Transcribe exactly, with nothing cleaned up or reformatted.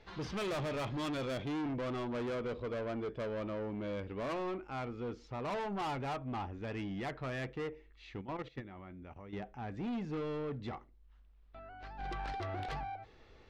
بسم الله الرحمن الرحیم. با نام و یاد خداوند توانا و مهربان. عرض سلام و ادب محضری یکایک شما شنونده های عزیز و جان.